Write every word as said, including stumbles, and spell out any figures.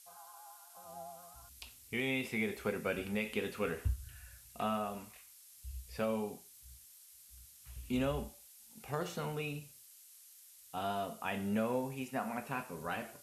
He really needs to get a Twitter, buddy. Nick, get a Twitter. Um, so, you know, personally, uh, I know he's not my type of rapper.